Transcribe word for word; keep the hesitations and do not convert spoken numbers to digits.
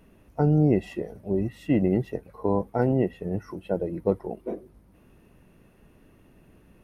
鞍叶藓为细鳞藓科鞍叶藓属下的一个种。